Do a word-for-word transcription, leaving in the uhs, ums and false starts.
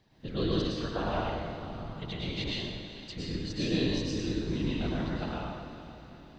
It really was to provide education to students, to the community members about